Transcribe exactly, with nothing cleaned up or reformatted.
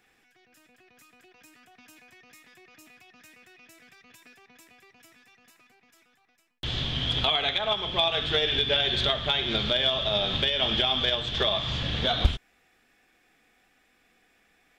All right, I got all my products ready today to start painting the bell, uh, bed on John Bell's truck. Got my